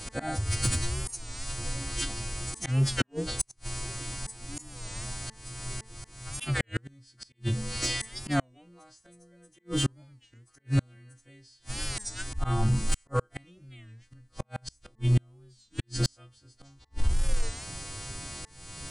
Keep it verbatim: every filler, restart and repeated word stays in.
Okay, everything succeeded. Now, one last thing we're going to do is we're going to create another interface um, for any management class that we know is, is a subsystem.